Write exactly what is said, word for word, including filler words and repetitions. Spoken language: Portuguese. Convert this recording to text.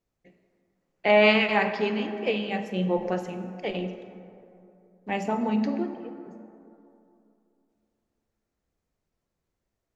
É, aqui nem tem, assim, roupa assim não tem, mas são muito bonitas.